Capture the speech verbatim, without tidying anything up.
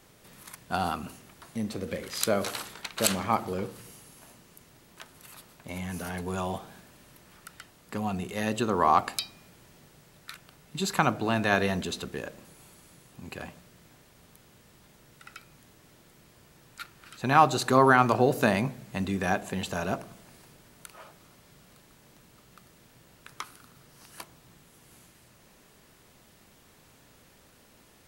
um, into the base. So got my hot glue, and I will go on the edge of the rock and just kind of blend that in just a bit. Okay. So now I'll just go around the whole thing and do that, finish that up.